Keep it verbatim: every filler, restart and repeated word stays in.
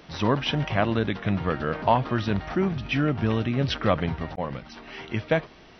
Sorption catalytic converter offers improved durability and scrubbing performance, effective